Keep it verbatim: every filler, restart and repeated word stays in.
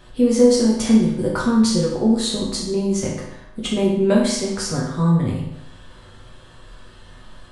He was also attended with a concert of all sorts of music, which made most excellent harmony.